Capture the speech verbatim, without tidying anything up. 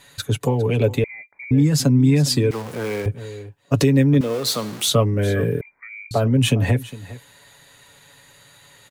sprog, eller de Mir San Mir, siger du. Øh, og det er nemlig noget, som, som øh, Bayern München